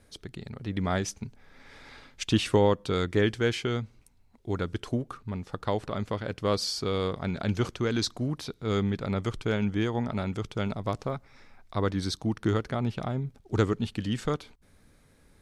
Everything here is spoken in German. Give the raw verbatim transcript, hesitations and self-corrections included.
begehen, oder die meisten. Stichwort äh, Geldwäsche oder Betrug. Man verkauft einfach etwas, äh, ein, ein virtuelles Gut äh, mit einer virtuellen Währung an einen virtuellen Avatar, aber dieses Gut gehört gar nicht einem oder wird nicht geliefert.